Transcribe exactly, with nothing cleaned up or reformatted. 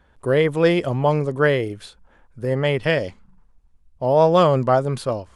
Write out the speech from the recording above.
Gravely among the graves they made hay, all alone by themselves.